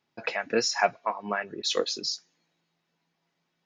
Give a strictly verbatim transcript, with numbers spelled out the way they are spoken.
campus have online resources.